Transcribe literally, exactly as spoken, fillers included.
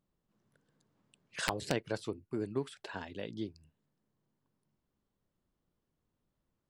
เขาใส่กระสุนปืนลูกสุดท้ายและยิง